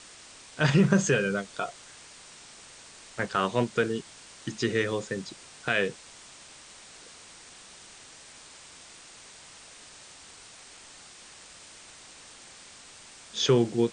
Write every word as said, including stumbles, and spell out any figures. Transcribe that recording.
ありますよね、なんか。なんか本当にいち平方センチ。はい。小ご